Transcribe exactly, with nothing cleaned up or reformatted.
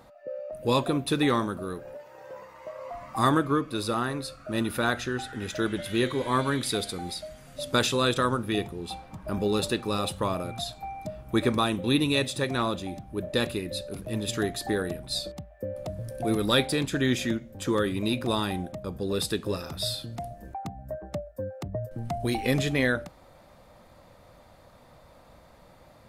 Welcome to the Armor Group. Armor Group designs, manufactures, and distributes vehicle armoring systems, specialized armored vehicles, and ballistic glass products. We combine bleeding-edge technology with decades of industry experience. We would like to introduce you to our unique line of ballistic glass. We engineer,